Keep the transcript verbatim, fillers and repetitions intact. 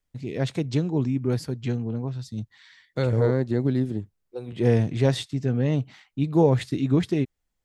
que- acho que é Django Livre, ou é só Django, um negócio assim. Que é o, Aham, Django Livre. é, já assisti também e gosto, e gostei.